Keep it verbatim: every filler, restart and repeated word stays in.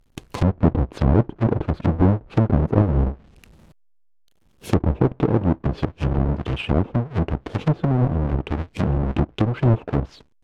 Zeit mit der Zeit und etwas Übung von ganz allein. Für perfekte Ergebnisse verlieren Sie das Schärfen unter professioneller Anleitung in einem Duktum-Schärfkurs.